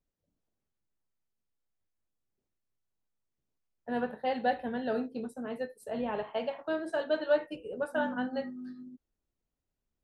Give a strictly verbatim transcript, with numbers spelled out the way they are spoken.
انا بتخيل بقى كمان لو انت مثلا عايزه تسالي على حاجه، احنا كنا بنسال بقى دلوقتي مثلا عن